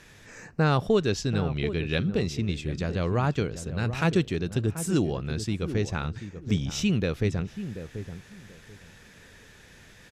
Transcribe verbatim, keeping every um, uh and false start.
那或者是呢，我们有一个人本心理学家叫 Rogers， 那他就觉得这个自我呢是一个非常理性的、非常